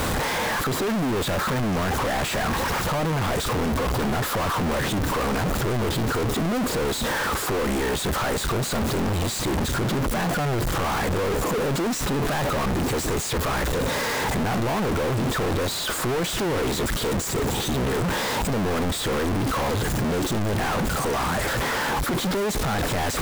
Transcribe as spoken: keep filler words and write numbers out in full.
For thirty years, our friend Mark Grasham taught in a high school in Brooklyn, not far from where he'd grown up, doing what he could to make those four years of high school something his students could look back on with pride, or at least look back on because they survived it. And not long ago, he told us four stories of kids that he knew in a morning story we called Making It Out Alive. For today's podcast,